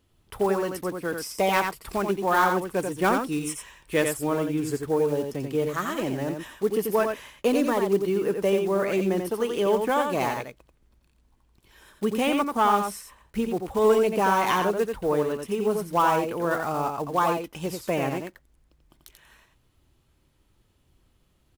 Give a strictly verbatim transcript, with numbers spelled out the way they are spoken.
toilets which are staffed twenty-four hours because of junkies just want to use the toilets and get high in them, which is what anybody would do if they were a mentally ill drug addict. We came across people pulling a guy out of the toilets. He was white or uh, a white Hispanic.